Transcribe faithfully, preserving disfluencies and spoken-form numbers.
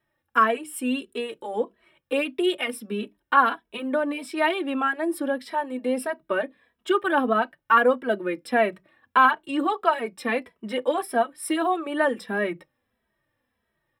I C A O, A T S B आ इंडोनेशियाई विमानन सुरक्षा निदेशक पर चुप रहबाक आरोप लगबैत छथि आ इहो कहैत छथि जे ओसब सेहो मिलल छथि।